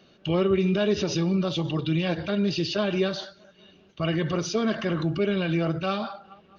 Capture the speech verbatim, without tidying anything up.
poder brindar esas segundas oportunidades tan necesarias para que personas que recuperen la libertad